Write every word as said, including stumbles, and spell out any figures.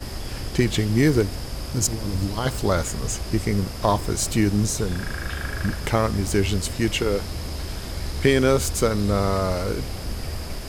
Teaching music is a lot of life lessons you can offer students and current musicians, future pianists, and uh,